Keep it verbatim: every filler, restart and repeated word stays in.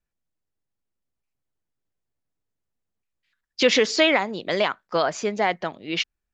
就是虽然你们两个现在等于是